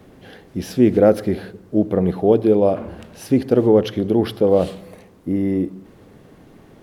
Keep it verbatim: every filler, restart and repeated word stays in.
iz svih gradskih upravnih odjela, svih trgovačkih društava i